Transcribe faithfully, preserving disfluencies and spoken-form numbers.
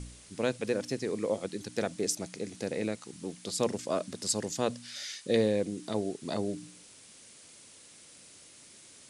مباريات بعدين ارتيتا يقول له اقعد انت بتلعب باسمك انت لك وبتصرف بتصرفات او او